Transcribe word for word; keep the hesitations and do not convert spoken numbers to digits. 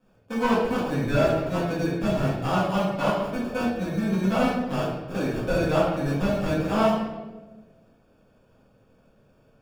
The world crossing there becomes a different time. I'm not expecting this is a nice time. So it's better that in the first place.